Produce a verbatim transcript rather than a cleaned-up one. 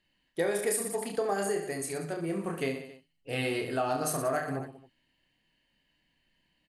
Ya ves que es un poquito más de tensión también porque eh, la banda sonora como